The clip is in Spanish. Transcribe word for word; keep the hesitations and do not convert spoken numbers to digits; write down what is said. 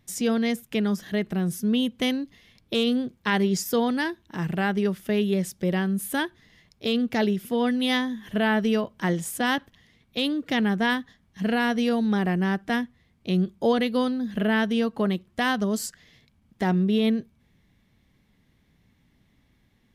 que nos retransmiten en Arizona a Radio Fe y Esperanza, en California Radio Alsat, en Canadá Radio Maranata, en Oregon Radio Conectados, también